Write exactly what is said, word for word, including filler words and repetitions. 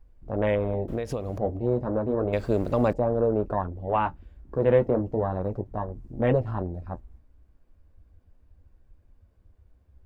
แต่ในในส่วนของผมที่ทำหน้าที่วันนี้ก็คือต้องมาแจ้งเรื่องนี้ก่อนเพราะว่าเพื่อจะได้เตรียมตัวอะไรได้ถูกต้องไม่ได้ทันนะครับ